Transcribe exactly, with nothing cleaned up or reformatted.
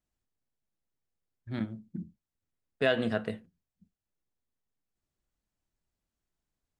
हम्म। प्याज नहीं खाते।